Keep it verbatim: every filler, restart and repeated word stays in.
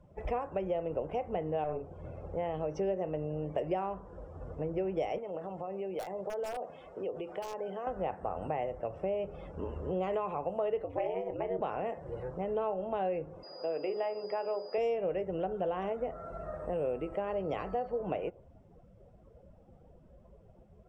Khác bây giờ mình cũng khác mình rồi. À, hồi xưa thì mình tự do, mình vui vẻ nhưng mà không phải vui vẻ không có lối. Ví dụ đi ca đi hát gặp bạn bè cà phê, ngày no họ cũng mời đi cà phê, mấy đứa bạn á, ngày no cũng mời, rồi đi lên karaoke rồi đi tùm lum tà la hết á, rồi đi ca đi nhả tới Phú Mỹ.